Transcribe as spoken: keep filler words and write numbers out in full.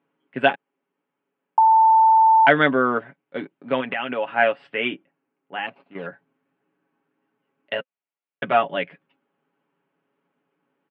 because I I remember going down to Ohio State last year, and about like